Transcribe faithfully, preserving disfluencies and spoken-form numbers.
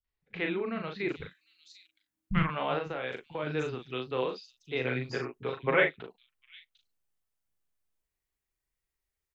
que el uno no sirve, pero no vas a saber cuál de los otros dos era el interruptor correcto.